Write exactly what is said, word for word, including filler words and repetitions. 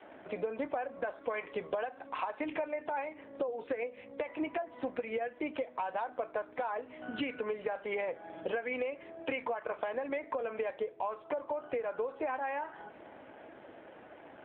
प्रतिद्वंदी पर दस पॉइंट की बढ़त हासिल कर लेता है तो उसे टेक्निकल सुपीरियरिटी के आधार पर तत्काल जीत मिल जाती है। रवि ने प्री क्वार्टर फाइनल में कोलंबिया के ऑस्कर को तेरह दो से हराया।